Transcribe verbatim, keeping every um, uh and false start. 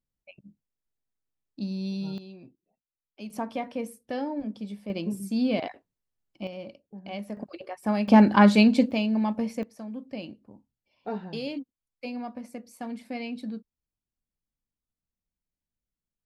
Tá. E, e só que a questão que Uhum. diferencia, eh, Uhum. essa comunicação é que a a gente tem uma percepção do tempo. Aham. Ele tem uma percepção diferente do